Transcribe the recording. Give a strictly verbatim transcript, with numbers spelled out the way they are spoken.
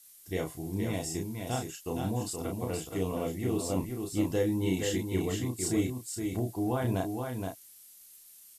Стряв в мясе так, что монстра, порожденного вирусом и дальнейшей эволюцией, буквально